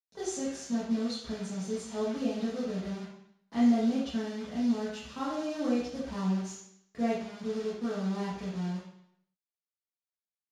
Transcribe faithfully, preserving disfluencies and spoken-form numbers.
The six snub-nosed princesses held the end of the ribbon, and then they turned and marched haughtily away to the palace, dragging the little girl after them.